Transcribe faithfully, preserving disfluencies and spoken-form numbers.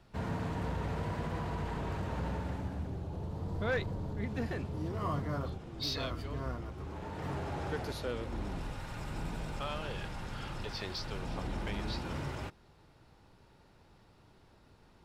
Hey, what are you doing? You know I got a seven gun at the moment. fifty-seven. Oh yeah. It's installed fucking big install.